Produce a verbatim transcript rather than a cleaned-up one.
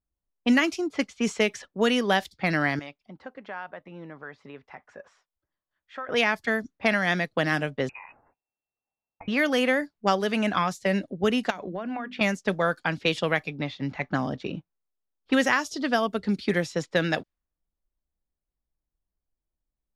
In nineteen sixty-six, Woody left Panoramic and took a job at the University of Texas. Shortly after, Panoramic went out of business. A year later, while living in Austin, Woody got one more chance to work on facial recognition technology. He was asked to develop a computer system that